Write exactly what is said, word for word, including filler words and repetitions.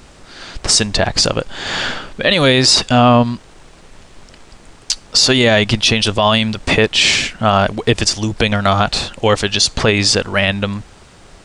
the syntax of it. But anyways, um, so yeah, you can change the volume, the pitch, uh, if it's looping or not, or if it just plays at random